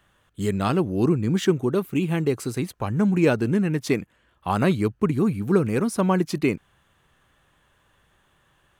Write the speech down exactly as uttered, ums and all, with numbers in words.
என்னால ஒரு நிமிஷம் கூட ஃப்ரீ ஹேண்ட் எக்சர்சைஸ் பண்ண முடியாதுன்னு நனைச்சேன், ஆனா எப்படியோ இவ்ளோ நேரம் சமாளிச்சுட்டேன்.